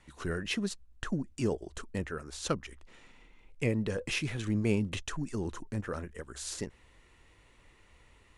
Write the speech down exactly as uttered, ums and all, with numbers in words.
declared she was too ill to enter on the subject, and uh, she has remained too ill to enter on it ever since.